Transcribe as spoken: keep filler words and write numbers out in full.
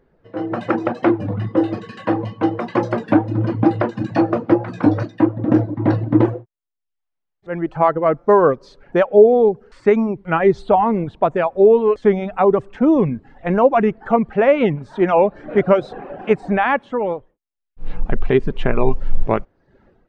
When we talk about birds, they all sing nice songs, but they're all singing out of tune, and nobody complains, you know, because it's natural. I play the cello, but